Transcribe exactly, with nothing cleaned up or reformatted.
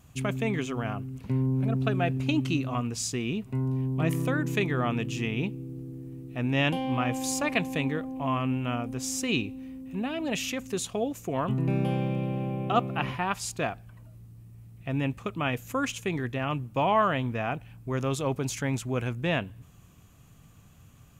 my fingers around. I'm going to play my pinky on the C, my third finger on the G, and then my second finger on uh, the C. And now I'm going to shift this whole form up a half step, and then put my first finger down, barring that where those open strings would have been.